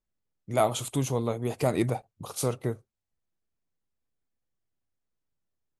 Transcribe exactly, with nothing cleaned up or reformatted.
لا ما شفتوش والله، بيحكي عن ايه ده باختصار كده؟